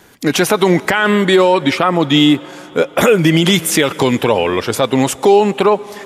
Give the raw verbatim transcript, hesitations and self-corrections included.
C'è stato un cambio, diciamo, di, eh, di milizie al controllo, c'è stato uno scontro